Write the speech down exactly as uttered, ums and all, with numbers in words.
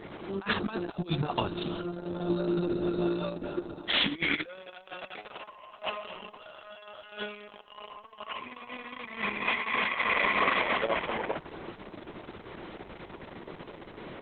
أحمد والمقاصي.